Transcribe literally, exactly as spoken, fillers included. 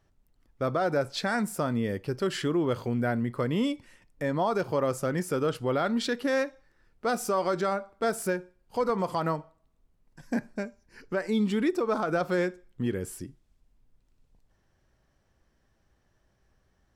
و بعد از چند ثانیه که تو شروع به خوندن میکنی عماد خراسانی صداش بلند میشه که بس آقا جان، بسه، خودم خانم. و اینجوری تو به هدفت میرسی.